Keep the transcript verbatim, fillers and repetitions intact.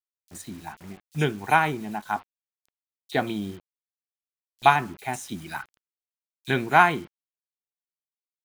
สี่หลังเนี่ยหนึ่งไร่เนี่ยนะครับจะมีบ้านอยู่แค่สี่หลังหนึ่งไร่